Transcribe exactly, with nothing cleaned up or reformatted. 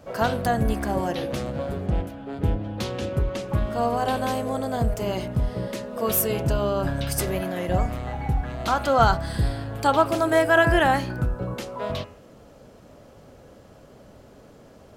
簡単に変わる。変わらないものなんて香水と口紅の色、あとはタバコの銘柄ぐらい。